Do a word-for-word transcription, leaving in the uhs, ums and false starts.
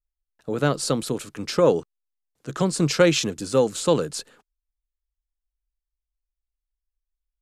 and without some sort of control, the concentration of dissolved solids